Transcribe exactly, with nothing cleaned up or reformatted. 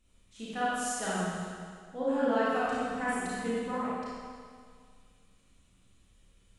She felt stunned. All her life up to the present had been right.